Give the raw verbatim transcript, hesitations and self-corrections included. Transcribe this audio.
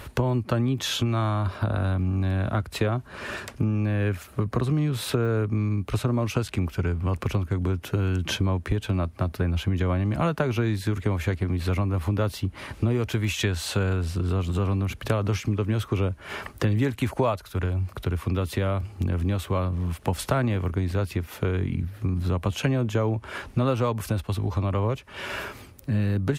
spontaniczna akcja w porozumieniu z profesorem Maruszewskim, który od początku jakby trzymał pieczę nad, nad tutaj naszymi działaniami, ale także i z Jurkiem Owsiakiem i z zarządem fundacji, no i oczywiście z, z zarządem szpitala doszliśmy do wniosku, że ten wielki wkład, który, który fundacja wniosła w powstanie, w organizację w, i w zaopatrzenie oddziału, należałoby w ten sposób uhonorować. Byliśmy